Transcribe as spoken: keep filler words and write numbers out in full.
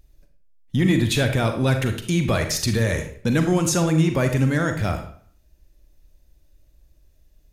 You need to check out Lectric E-Bikes today, the number one selling e-bike in America.